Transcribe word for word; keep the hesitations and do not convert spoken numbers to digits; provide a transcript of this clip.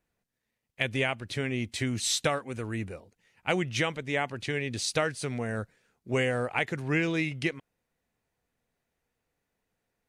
at the opportunity to start with a rebuild. I would jump at the opportunity to start somewhere where I could really get my